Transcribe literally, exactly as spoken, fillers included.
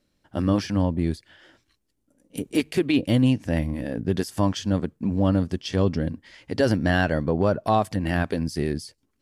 emotional abuse. It, it could be anything, uh, the dysfunction of a, one of the children. It doesn't matter. But what often happens is